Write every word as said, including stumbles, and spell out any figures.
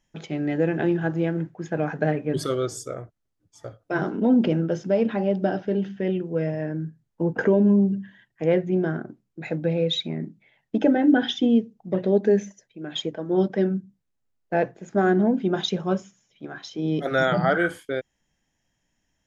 يعني نادرا قوي ما حد يعمل الكوسة لوحدها كده. كوسة بس، اه صح. فممكن، بس باقي الحاجات بقى فلفل و... وكرنب، الحاجات دي ما بحبهاش يعني. في كمان محشي بطاطس، في محشي طماطم، تسمع عنهم؟ في محشي خس، في محشي. انا عارف